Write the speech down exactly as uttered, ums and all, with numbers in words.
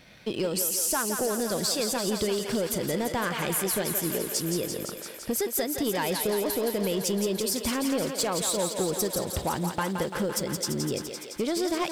有上过那种线上一对一课程的，那当然还是算是有经验的嘛。可是整体来说，我所谓的没经验，就是他没有教授过这种团班的课程经验，也就是他